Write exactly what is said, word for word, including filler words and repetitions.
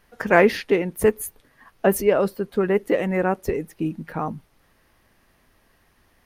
kreischte entsetzt, als ihr aus der Toilette eine Ratte entgegenkam.